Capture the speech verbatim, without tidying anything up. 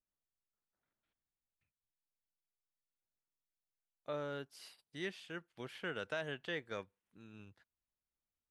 呃，其实不是的，但是这个，嗯。